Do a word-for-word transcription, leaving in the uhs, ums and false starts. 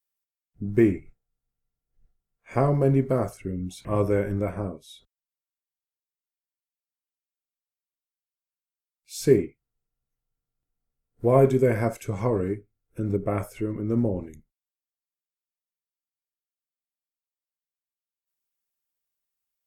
B. How many bathrooms are there in the house? C. Why do they have to hurry in the bathroom in the morning?